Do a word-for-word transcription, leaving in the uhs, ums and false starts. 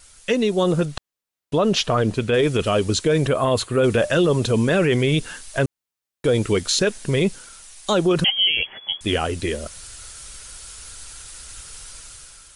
Anyone had lunchtime today that I was going to ask Rhoda Ellam to marry me and going to accept me, I would have the idea.